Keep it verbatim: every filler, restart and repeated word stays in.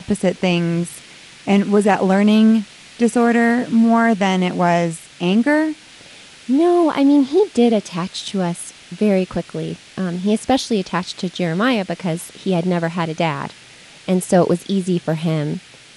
opposite things. And was that learning disorder more than it was anger? No, I mean, he did attach to us very quickly. Um, he especially attached to Jeremiah because he had never had a dad. And so it was easy for him